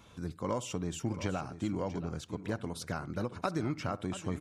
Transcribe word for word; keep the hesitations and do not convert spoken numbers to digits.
del Colosso dei Surgelati, luogo dove è scoppiato lo scandalo, ha denunciato i suoi